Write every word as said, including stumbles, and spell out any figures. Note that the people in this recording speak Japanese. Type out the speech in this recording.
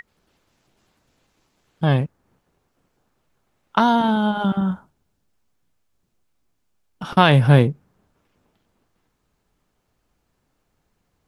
はい。ああ、はいはい。